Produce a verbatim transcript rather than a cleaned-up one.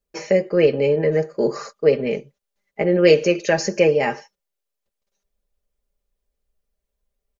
y gwenyn yn y cwch gwenyn, yn enwedig dros y gaeaf.